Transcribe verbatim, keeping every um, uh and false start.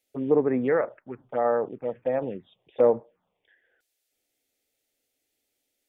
a little bit of Europe with our with our families. So